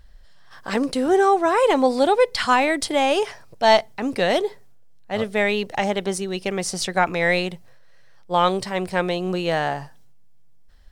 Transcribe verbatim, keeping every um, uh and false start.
I'm doing all right. I'm a little bit tired today, but I'm good. I had a very, I had a busy weekend. My sister got married. Long time coming. We, uh,